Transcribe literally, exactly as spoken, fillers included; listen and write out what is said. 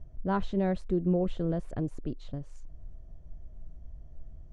Lashiner stood motionless and speechless.